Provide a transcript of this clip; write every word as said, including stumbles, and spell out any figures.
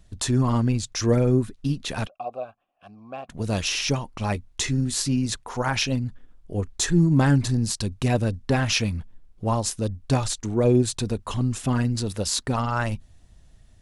The two armies drove each at other and met with a shock like two seas crashing or two mountains together dashing, whilst the dust rose to the confines of the sky.